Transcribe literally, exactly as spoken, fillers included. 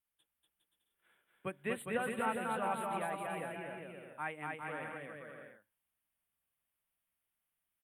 But this but does not exhaust the idea. I am prayer.